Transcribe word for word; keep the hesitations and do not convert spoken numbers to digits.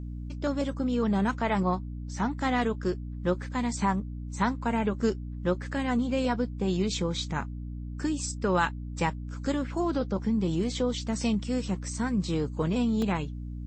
えっと、ウェル組をななからご、さんからろく、ろくからさん、さんからろく、ろくからにで破って優勝した。クイストはジャック・クロフォードと組んで優勝したせんきゅうひゃくさんじゅうごねん以来。